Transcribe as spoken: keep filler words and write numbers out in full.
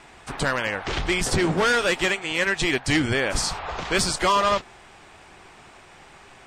for Terminator. These two, where are they getting the energy to do this? This has gone up.